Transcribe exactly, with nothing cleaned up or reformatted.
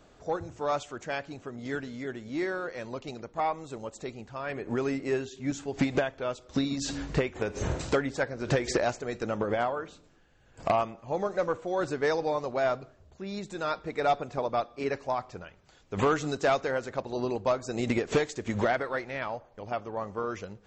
important for us for tracking from year to year to year and looking at the problems and what's taking time. It really is useful feedback to us. Please take the thirty seconds it takes to estimate the number of hours. Um, homework number four is available on the web. Please do not pick it up until about eight o'clock tonight. The version that's out there has a couple of little bugs that need to get fixed. If you grab it right now, you'll have the wrong version.